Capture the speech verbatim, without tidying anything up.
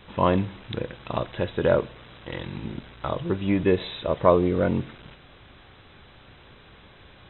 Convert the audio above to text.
fine, but I'll test it out and I'll review this. I'll probably run